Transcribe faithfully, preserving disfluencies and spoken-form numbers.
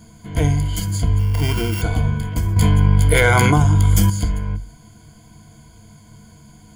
Echt Pudelgau, er macht